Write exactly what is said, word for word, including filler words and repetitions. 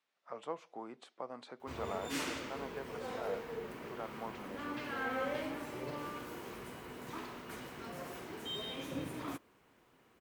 Els ous cuits poden ser congelats i estar en aquest estat durant molts mesos.